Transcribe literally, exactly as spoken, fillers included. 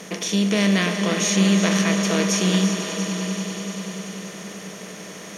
ترکیب نقاشی و خطاطی